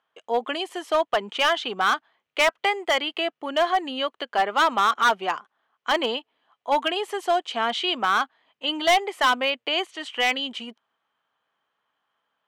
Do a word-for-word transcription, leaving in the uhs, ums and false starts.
ઓગણીસો પંચ્યાસીમાં કેપ્ટન તરીકે પુનઃ નિયુક્ત કરવામાં આવ્યા અને ઓગણીસો છ્યાસીમાં ઇંગ્લેન્ડ સામે ટેસ્ટ શ્રેણી જીત